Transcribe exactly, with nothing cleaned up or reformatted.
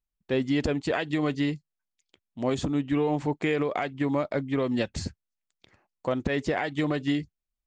tey jii itam ci àjjuma ji mooy sunu juróom fukkeelu àjjuma ak juróom ñett kon tey ci àjjuma ji